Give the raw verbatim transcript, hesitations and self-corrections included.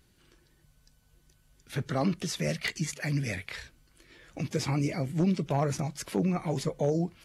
Verbranntes Werk ist ein Werk. Und das habe ich auch einen wunderbaren Satz gefunden, also auch